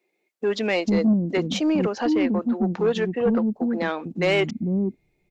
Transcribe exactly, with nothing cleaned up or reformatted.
요즘에 이제 내 취미로 사실 이거 누구 보여줄 필요도 없고 그냥 내